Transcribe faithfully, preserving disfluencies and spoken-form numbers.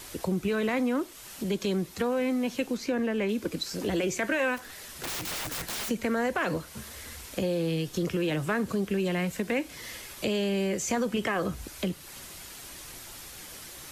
cumplió el año de que entró en ejecución la ley, porque la ley se aprueba, sistema de pago, eh, que incluye a los bancos, incluye a la A F P, eh, se ha duplicado el